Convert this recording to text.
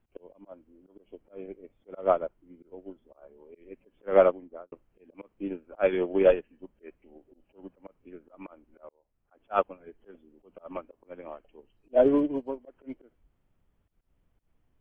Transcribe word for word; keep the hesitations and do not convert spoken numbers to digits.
amanzi lokushota eswelakala sibili okuzwayo eswelakala kunjalo lama-bills ayobuya esizubhedu ukuthi ama-bills amanzi lawo achakho naphezulu kodwa amanzi afanele ngatholi yayo baqiniseka